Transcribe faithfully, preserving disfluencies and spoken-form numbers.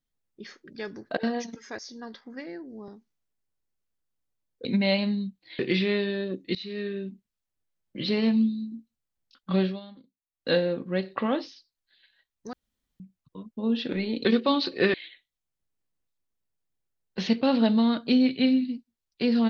Il faut, il y a beaucoup, Euh, tu peux facilement trouver ou euh, mais je, je, j'ai rejoint euh, Red Cross. ouais, Rouge, oui. Je pense que c'est pas vraiment. Ils, ils, ils ont